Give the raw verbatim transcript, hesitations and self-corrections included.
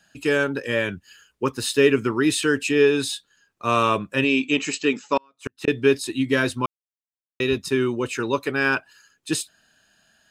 weekend and what the state of the research is. Um, any interesting thoughts or tidbits that you guys might have related to what you're looking at? Just